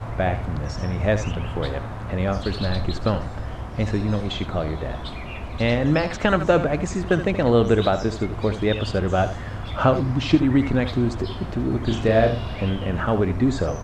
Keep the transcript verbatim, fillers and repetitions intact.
back from this, and he has something for you. And he offers Mac his phone. And he says, you know, you should call your dad. And Mac's kind of, I guess he's been thinking a little bit about this through the course of the episode, about how should he reconnect to his, to, with his dad, and, and how would he do so.